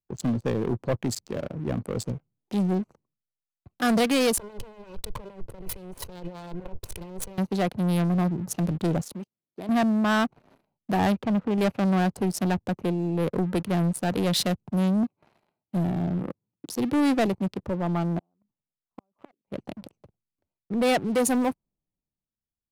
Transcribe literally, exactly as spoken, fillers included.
som jag säger, opartiska jämförelser. Mm. Andra grejer som man kan göra att kolla upp vad det finns för beloppsgränser i försäkringen, om man har till exempel dyra smycken hemma. Där kan det skilja från några tusen lappar till obegränsad ersättning. Så det beror ju väldigt mycket på vad man har själv helt enkelt. Det, det som